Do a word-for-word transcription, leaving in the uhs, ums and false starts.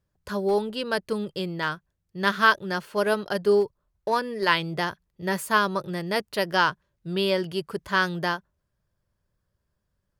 ꯊꯧꯑꯣꯡꯒꯤ ꯃꯇꯨꯡ ꯏꯟꯅ, ꯅꯍꯥꯛꯅ ꯐꯣꯔꯝ ꯑꯗꯨ ꯑꯣꯟꯂꯥꯏꯟꯗ ꯅꯁꯥꯃꯛꯅ ꯅꯠꯇ꯭ꯔꯒ ꯃꯦꯜꯒꯤ ꯈꯨꯠꯊꯥꯡꯗ